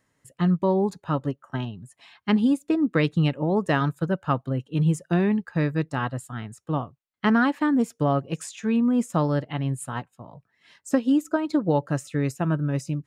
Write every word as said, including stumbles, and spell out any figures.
and bold public claims, and he's been breaking it all down for the public in his own COVID data science blog. And I found this blog extremely solid and insightful. So he's going to walk us through some of the most